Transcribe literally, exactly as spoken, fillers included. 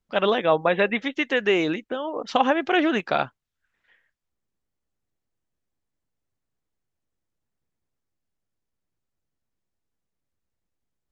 Um cara legal, mas é difícil entender ele, então só vai me prejudicar.